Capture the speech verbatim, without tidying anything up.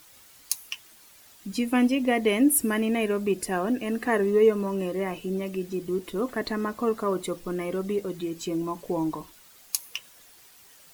Jivanjee Gardens mani Nairobi town en kar yueyo mong'ere ahinya gi ji duto kata ma korka ochopo Nairobi odiochieng' mokwongo.